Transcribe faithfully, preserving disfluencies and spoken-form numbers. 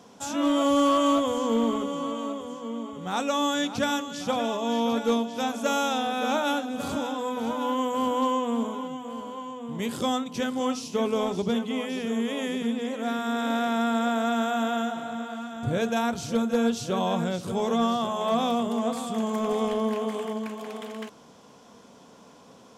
چون ملائکن شاد و غزل خون میخوان که مشتلق بگیرن پدر شده شاه خراسان.